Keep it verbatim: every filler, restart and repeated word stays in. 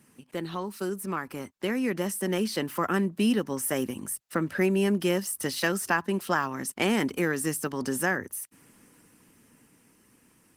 than Whole Foods Market. They're your destination for unbeatable savings, from premium gifts to show-stopping flowers and irresistible desserts.